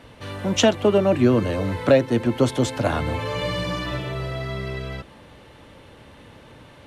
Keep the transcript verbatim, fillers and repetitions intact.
Un certo Don Orione, un prete piuttosto strano.